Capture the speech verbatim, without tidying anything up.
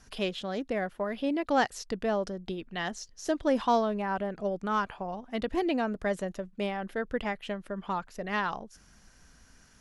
Occasionally, therefore, he neglects to build a deep nest, simply hollowing out an old knothole and depending on the presence of man for protection from hawks and owls.